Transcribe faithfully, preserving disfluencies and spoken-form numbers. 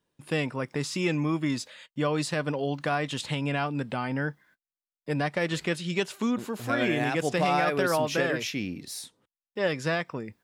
think. Like they see in movies, you always have an old guy just hanging out in the diner, and that guy just gets he gets food for free, and he gets to hang out there all day. Cheese. Yeah, exactly.